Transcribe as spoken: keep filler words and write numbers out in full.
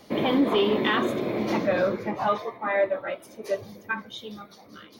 Kenzie asked Echo to help acquire the rights to the Takashima coal mine.